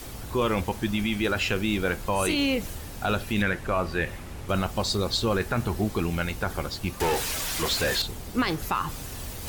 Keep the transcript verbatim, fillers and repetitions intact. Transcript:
corre un po' più di vivi e lascia vivere, poi sì. alla fine le cose vanno a posto da sole, tanto comunque l'umanità farà schifo lo stesso. Ma infatti